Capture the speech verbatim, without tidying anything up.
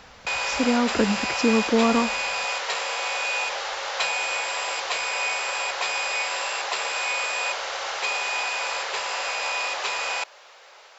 сериал про детектива пуаро.